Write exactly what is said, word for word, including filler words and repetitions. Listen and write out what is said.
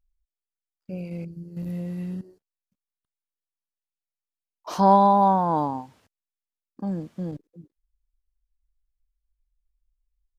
へえ。はあ。うんうん。